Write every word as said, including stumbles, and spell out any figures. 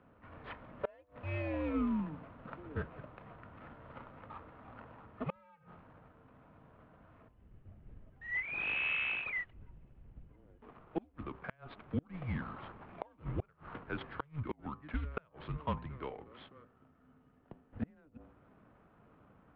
Over the past forty years, Harlan Winter has trained over two thousand hunting dogs.